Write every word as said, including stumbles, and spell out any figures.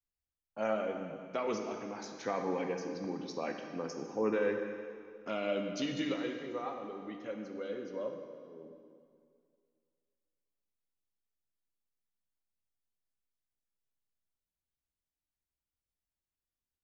Um, that wasn't like a massive travel. I guess it was more just like a nice little holiday. Um, do you do like anything like that, like little weekends away as well? Or